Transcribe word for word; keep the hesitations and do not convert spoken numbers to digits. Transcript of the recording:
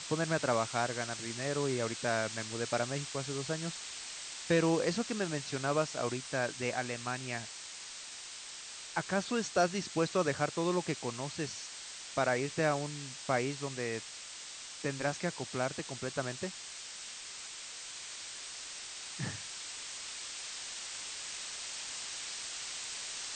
ponerme a trabajar, ganar dinero, y ahorita me mudé para México hace dos años. Pero eso que me mencionabas ahorita de Alemania, ¿acaso estás dispuesto a dejar todo lo que conoces para irte a un país donde tendrás que acoplarte completamente?